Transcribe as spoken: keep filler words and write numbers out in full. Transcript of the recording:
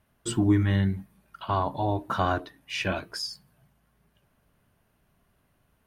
Those women are all card sharks.